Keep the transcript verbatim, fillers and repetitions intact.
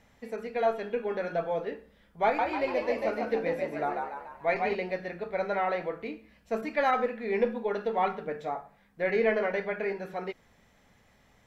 சசிகலா சென்று கொண்டிருந்த போது வைத்தியலிங்கத்தை சந்தித்து பேசியுள்ளார். வைத்தியலிங்கத்திற்கு பிறந்த நாளை ஒட்டி சசிகலாவிற்கு இனிப்பு கொடுத்து வாழ்த்து பெற்றார். திடீரென நடைபெற்ற இந்த சந்தி